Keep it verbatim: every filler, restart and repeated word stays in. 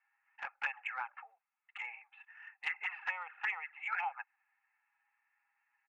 have been dreadful games. Is, is there a theory? Do you have it?